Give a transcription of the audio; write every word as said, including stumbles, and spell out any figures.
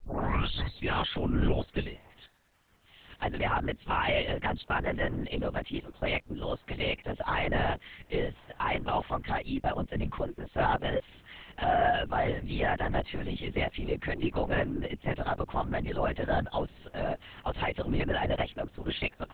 Ja, schon losgelegt. Also wir haben mit zwei ganz spannenden, innovativen Projekten losgelegt. Das eine ist Einbau von K I bei uns in den Kundenservice, äh, weil wir dann natürlich sehr viele Kündigungen et cetera bekommen, wenn die Leute dann aus, äh, aus heiterem Himmel eine Rechnung zugeschickt bekommen.